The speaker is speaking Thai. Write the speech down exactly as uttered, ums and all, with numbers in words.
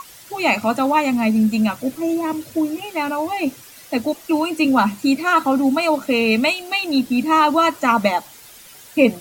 ผู้ใหญ่เขาจะว่ายังไงจริงๆอ่ะกูพยายามคุยให้แล้วนะเว้ยแต่กูรู้จริงๆว่ะทีท่าเขาดูไม่โอเคไม่ไม่มีทีท่าว่าจะแบบเห็น